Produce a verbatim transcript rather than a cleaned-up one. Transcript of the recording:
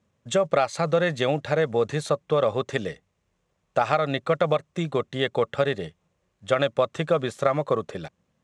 ରାଜପ୍ରାସାଦରେ ଯେଉଁଠାରେ ବୋଧିସତ୍ତ୍ୱ ରହୁଥିଲେ, ତାହାର ନିକଟବର୍ତ୍ତୀ ଗୋଟିଏ କୋଠରୀରେ ଜଣେ ପଥିକ ବିଶ୍ରାମ କରୁଥିଲା ।